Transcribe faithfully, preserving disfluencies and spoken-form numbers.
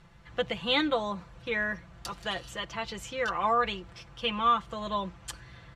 But the handle here of that attaches here already came off. The little